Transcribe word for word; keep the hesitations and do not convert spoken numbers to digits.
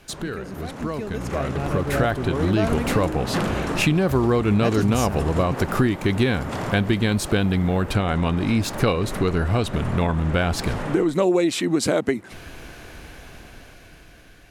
Spirit was broken by the protracted legal troubles. She never wrote another novel about the Creek again and began spending more time on the East Coast with her husband, Norman Baskin. There was no way she was happy.